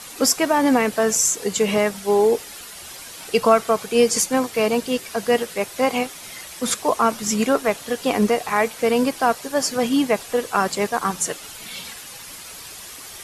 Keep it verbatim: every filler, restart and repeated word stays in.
उसके बाद हमारे पास जो है वो एक और प्रॉपर्टी है जिसमें वो कह रहे हैं कि अगर वेक्टर है उसको आप ज़ीरो वेक्टर के अंदर ऐड करेंगे तो आपके पास वही वेक्टर आ जाएगा आंसर।